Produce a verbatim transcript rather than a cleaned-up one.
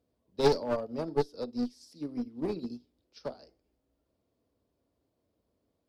They are members of the Siririni tribe.